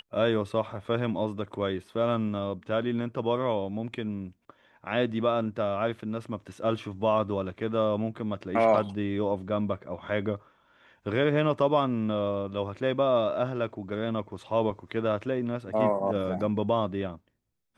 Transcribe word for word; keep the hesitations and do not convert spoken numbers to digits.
ايوه صح، فاهم قصدك كويس فعلا. آه، بيتهيألي ان انت بره ممكن عادي بقى، انت عارف الناس ما بتسألش في بعض ولا كده، ممكن ما تلاقيش اه. حد يقف جنبك او حاجة. غير هنا طبعا، آه، لو هتلاقي بقى اهلك وجيرانك واصحابك وكده، هتلاقي الناس اه. اكيد اه آه، فعلا. جنب بعض يعني.